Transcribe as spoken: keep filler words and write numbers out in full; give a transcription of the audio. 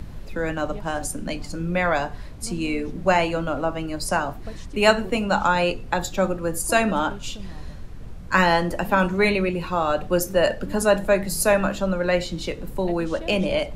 through another person. They just mirror to you where you're not loving yourself. The other thing that I have struggled with so much and I found really, really hard was that because I'd focused so much on the relationship before we were in it,